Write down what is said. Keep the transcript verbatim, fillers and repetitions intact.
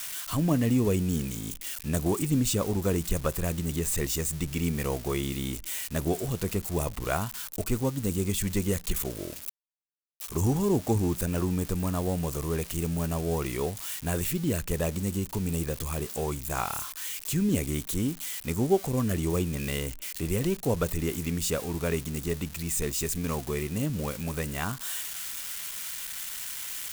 Hauma na riũa inini, naguo ithimi cia ũrugarĩ ikiambatĩra nginyagia Celsius degree mĩrongo ĩrĩ, naguo ũhotekeku wa mbura ũkĩgwa nginyagia gĩcunjĩ gĩa kĩbũgũ. Rũhuho rũkũhurutana rumĩte mwena wa ũmotho rwerekeire mwena wa ũrĩo na thibidi ya kenda nginyagia ikũmi na ithatũ harĩ o ithaa. Kiumia gĩkĩ nĩ gũgũkorwo na riũa inene rĩrĩa rĩkwambatĩria ithimi cia ũrugarĩ nginyagia degree Celsius mĩrongo ĩrĩ na ĩmwe mũthenya